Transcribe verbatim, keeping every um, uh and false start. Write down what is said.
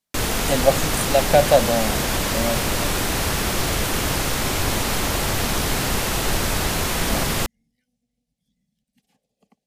Elle va foutre la cata dans... dans...